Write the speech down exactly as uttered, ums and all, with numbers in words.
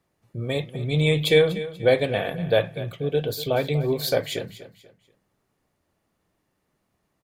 Miniature wagoner that included a sliding roof section.